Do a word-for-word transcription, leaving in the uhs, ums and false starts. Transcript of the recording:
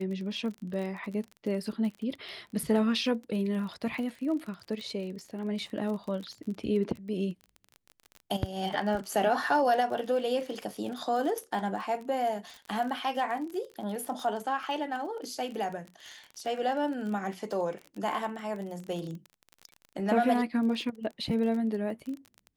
مش باشرب حاجات سخنة كتير، بس لو هاشرب يعني لو هاختار حاجة فيهم فهاختار الشاي، بس أنا ما ليش في القهوة خالص. أنتِ إيه بتحبي إيه؟ آه، انا بصراحة ولا برضو ليا في الكافيين خالص. انا بحب اهم حاجة عندي، يعني لسه مخلصاها حالا اهو، الشاي بلبن. الشاي بلبن مع الفطار ده اهم حاجة بالنسبة لي. انما تعرفي إن أنا مالي. كمان باشرب لأ شاي بلبن دلوقتي؟